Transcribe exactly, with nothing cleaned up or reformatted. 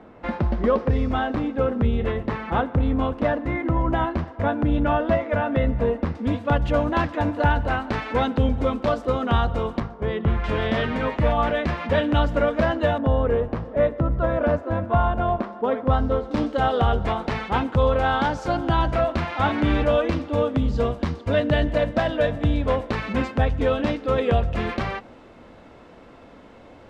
Io prima di dormire, al primo chiar di luna, cammino allegramente, mi faccio una cantata, quantunque un po' stonato, felice è il mio cuore del nostro grande amore, e tutto il resto è vano. Poi quando spunta l'alba, ancora assonnato, ammiro il tuo viso, splendente, bello e vivo, mi specchio nei tuoi occhi.